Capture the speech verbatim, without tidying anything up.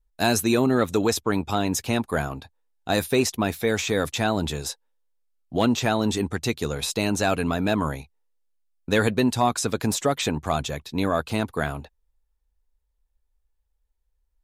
As the owner of the Whispering Pines campground, I have faced my fair share of challenges. One challenge in particular stands out in my memory. There had been talks of a construction project near our campground.